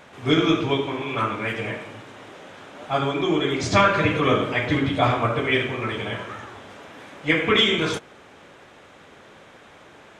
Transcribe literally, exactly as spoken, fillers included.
விருது துவக்கணும்னு நான் நினைக்கிறேன். அது வந்து ஒரு எக்ஸ்ட்ரா கரிக்குலர் ஆக்டிவிட்டிக்காக மட்டுமே இருக்கும்னு நினைக்கிறேன். எப்படி இந்த